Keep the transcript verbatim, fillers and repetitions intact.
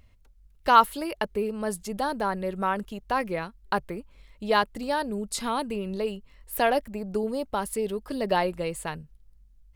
ਕਾਫ਼ਲੇ ਅਤੇ ਮਸਜਿਦਾਂ ਦਾ ਨਿਰਮਾਣ ਕੀਤਾ ਗਿਆ ਅਤੇ ਯਾਤਰੀਆਂ ਨੂੰ ਛਾਂ ਦੇਣ ਲਈ ਸੜਕ ਦੇ ਦੋਵੇਂ ਪਾਸੇ ਰੁੱਖ ਲਗਾਏ ਗਏ ਸਨ।